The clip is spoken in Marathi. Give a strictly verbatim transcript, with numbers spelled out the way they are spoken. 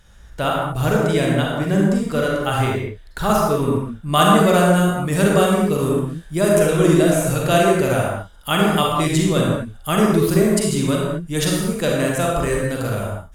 भारतीयांना विनंती करत आहे, खास करून मान्यवरांना मेहरबानी करून या चळवळीला सहकार्य करा आणि आपले जीवन आणि दुसऱ्यांचे जीवन यशस्वी करण्याचा प्रयत्न करा.